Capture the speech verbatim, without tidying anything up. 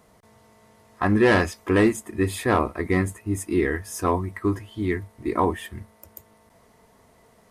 Andreas placed the shell against his ear so he could hear the ocean.